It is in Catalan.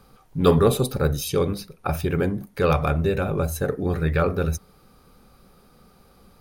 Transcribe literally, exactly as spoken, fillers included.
Nombroses tradicions afirmen que la bandera va ser un regal de les